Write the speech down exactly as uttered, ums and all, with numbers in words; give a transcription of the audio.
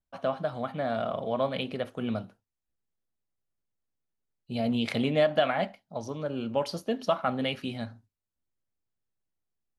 واحدة واحدة، هو احنا ورانا ايه كده في كل مادة؟ يعني خليني أبدأ معاك. أظن الباور سيستم صح، عندنا ايه فيها؟